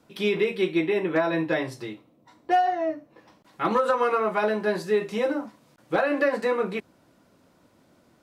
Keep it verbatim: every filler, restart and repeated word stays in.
के डे के के डे अनि भ्यालेन्टाइन्स डे हाम्रो जमानामा भ्यालेन्टाइन्स डे थिएन भ्यालेन्टाइन्स डे मा